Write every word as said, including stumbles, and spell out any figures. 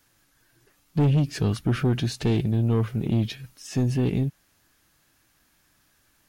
The Hyksos preferred to stay in northern Egypt since they